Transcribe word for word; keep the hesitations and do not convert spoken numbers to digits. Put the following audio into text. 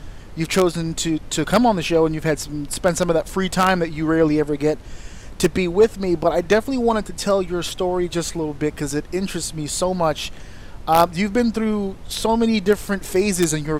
you've chosen to, to come on the show, and you've had some spend some of that free time that you rarely ever get to be with me. But I definitely wanted to tell your story just a little bit because it interests me so much. Uh, you've been through so many different phases in your